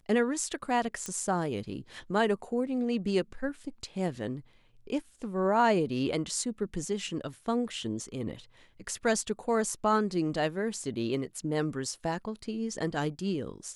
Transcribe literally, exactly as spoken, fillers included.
An aristocratic society might accordingly be a perfect heaven if the variety and superposition of functions in it expressed a corresponding diversity in its members' faculties and ideals.